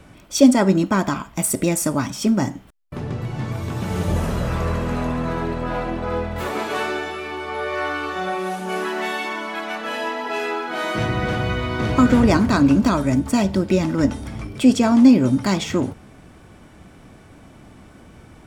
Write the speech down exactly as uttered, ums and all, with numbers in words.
现在为您报道 S B S 晚新闻。澳洲两党领导人再度辩论，聚焦内容概述。